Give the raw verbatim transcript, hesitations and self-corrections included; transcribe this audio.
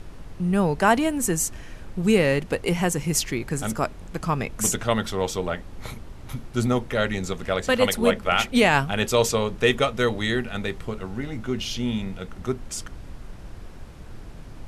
No, Guardians is weird, but it has a history because it's got the comics. But the comics are also like... There's no Guardians of the Galaxy but comic like that. Yeah. And it's also... They've got their weird and they put a really good sheen, a good...